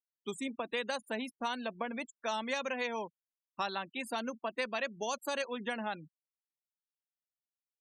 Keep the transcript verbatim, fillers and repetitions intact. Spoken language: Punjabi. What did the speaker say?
ਤੁਸੀਂ ਪਤੇ ਦਾ ਸਹੀ ਸਥਾਨ ਲੱਭਣ ਵਿੱਚ ਕਾਮਯਾਬ ਰਹੇ ਹੋ, ਹਾਲਾਂਕਿ ਸਾਨੂੰ ਪਤੇ ਬਾਰੇ ਬਹੁਤ ਸਾਰੇ ਉਲਝਣ ਹਨ।